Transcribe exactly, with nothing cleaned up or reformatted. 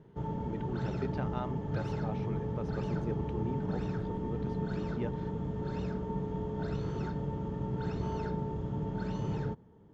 mit unserem Bitterarm. Das war schon etwas, was in Serotonin aufgegriffen wird. Das wird hier